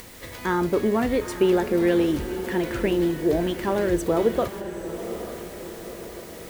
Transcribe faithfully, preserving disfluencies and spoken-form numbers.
Um, but we wanted it to be like a really kind of creamy, warmy colour as well. We've got